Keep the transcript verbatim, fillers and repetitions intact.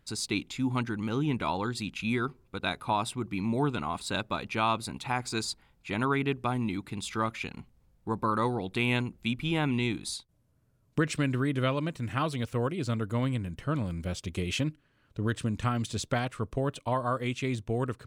the state two hundred million dollars each year, but that cost would be more than offset by jobs and taxes generated by new construction. Roberto Roldan, V P M News. Richmond Redevelopment and Housing Authority is undergoing an internal investigation. The Richmond Times-Dispatch reports R R H A's Board of